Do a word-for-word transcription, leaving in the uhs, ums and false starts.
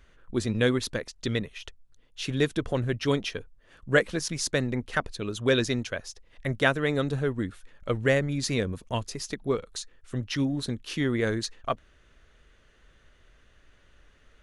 was in no respect diminished. She lived upon her jointure, recklessly spending capital as well as interest, and gathering under her roof a rare museum of artistic works, from jewels and curios up